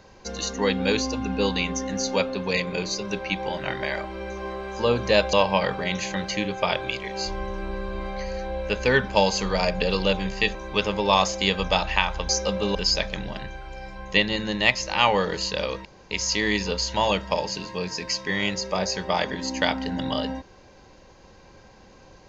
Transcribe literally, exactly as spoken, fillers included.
destroyed most of the buildings and swept away most of the people in Armero. Flow depth Lahar ranged from two to five meters. The third pulse arrived at eleven fifty with a velocity of about half of the, the second one. Then in the next hour or so, a series of smaller pulses was experienced by survivors trapped in the mud.